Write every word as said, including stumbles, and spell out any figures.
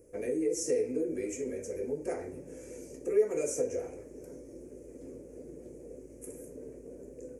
essendo invece in mezzo alle montagne. Proviamo ad assaggiarla.